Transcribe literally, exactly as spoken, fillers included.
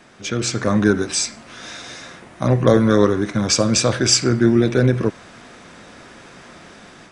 ჩემს გამგებელს. ანუ კლავი მეორე იქნება სამი სახის ბიულეტენი.